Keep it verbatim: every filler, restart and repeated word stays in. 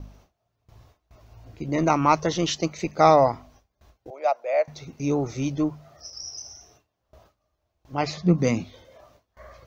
Aqui dentro da mata a gente tem que ficar, ó, olho aberto e ouvido, mas tudo bem.